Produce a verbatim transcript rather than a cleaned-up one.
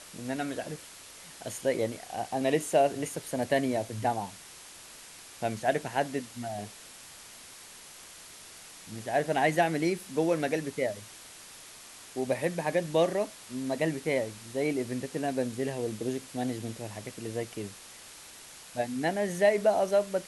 ان انا مش عارف. اصل يعني انا لسه لسه في سنة تانية في الجامعة، فمش عارف احدد ما مش عارف انا عايز اعمل ايه في- جوه المجال بتاعي. وبحب حاجات بره المجال بتاعي زي الايفنتات اللي انا بنزلها والبروجكت مانجمنت والحاجات اللي زي كده. فان انا ازاي بقى اظبط